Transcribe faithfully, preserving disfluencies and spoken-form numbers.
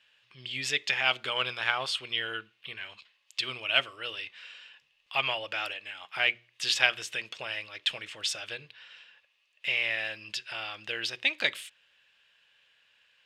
music to have going in the house when you're, you know, doing whatever, really, I'm all about it now. I just have this thing playing like twenty-four seven. And um, there's, I think, like